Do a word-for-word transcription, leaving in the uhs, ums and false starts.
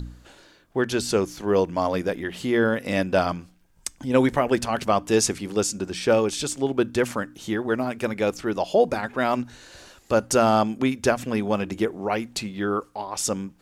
we're just so thrilled, Molly, that you're here. And, um, you know, we probably talked about this if you've listened to the show. It's just a little bit different here. We're not going to go through the whole background, but um, we definitely wanted to get right to your awesome